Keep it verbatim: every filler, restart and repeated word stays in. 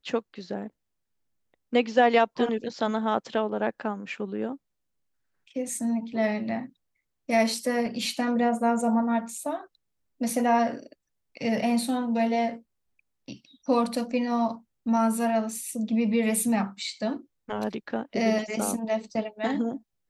Çok güzel. Ne güzel yaptığın ürün sana hatıra olarak kalmış oluyor. Kesinlikle öyle. Ya işte işten biraz daha zaman artsa mesela e, en son böyle Portofino manzarası gibi bir resim yapmıştım. Harika. E, Eline sağlık. Resim Hı defterime. hı.